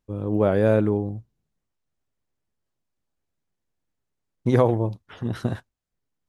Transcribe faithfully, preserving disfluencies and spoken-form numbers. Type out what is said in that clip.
وعياله. يابا.